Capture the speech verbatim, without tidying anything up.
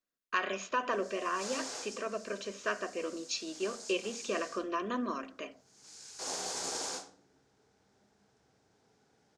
Arrestata l'operaia, si trova processata per omicidio e rischia la condanna a morte.